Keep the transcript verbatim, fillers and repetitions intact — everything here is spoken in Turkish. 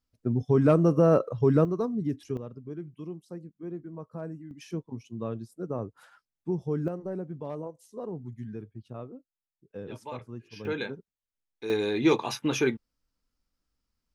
İşte bu Hollanda'da Hollanda'dan mı getiriyorlardı? Böyle bir durum sanki böyle bir makale gibi bir şey okumuştum daha öncesinde de abi. Bu Hollanda'yla bir bağlantısı var mı bu güllerin peki abi? Ee, Ya var. Isparta'daki olan Şöyle. güllerin. e, yok aslında şöyle